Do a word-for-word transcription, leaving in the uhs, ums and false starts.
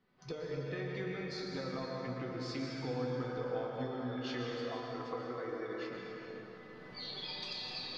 The integuments develop into the seed coat when the ovule matures after fertilization.